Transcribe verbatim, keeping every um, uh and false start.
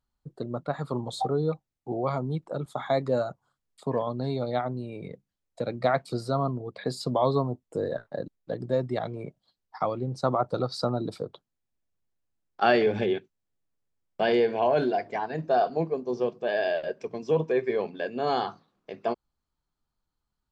المتاحف المصرية جواها مئة ألف حاجة فرعونية يعني، ترجعك في الزمن وتحس بعظمة الأجداد يعني، حوالين سبعة آلاف سنة اللي فاتوا. ايوه ايوه. طيب هقول لك، يعني انت ممكن تزور تكون زرت ايه في يوم، لان انا انت